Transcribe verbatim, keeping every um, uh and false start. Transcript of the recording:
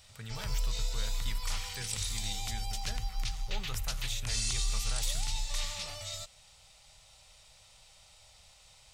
Понимаем, что такое актив как Tezos или ю эс ди ти, он достаточно непрозрачен.